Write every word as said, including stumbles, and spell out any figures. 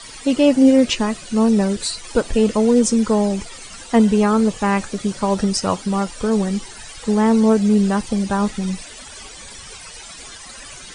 He gave neither check nor notes, but paid always in gold, and beyond the fact that he called himself Mark Berwin, the landlord knew nothing about him.